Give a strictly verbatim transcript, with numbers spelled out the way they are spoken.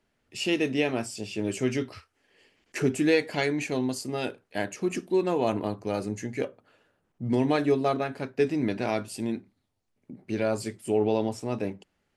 Şey de diyemezsin şimdi, çocuk kötülüğe kaymış olmasına, yani çocukluğuna varmak lazım. Çünkü normal yollardan katledilmedi. Abisinin birazcık zorbalamasına denk.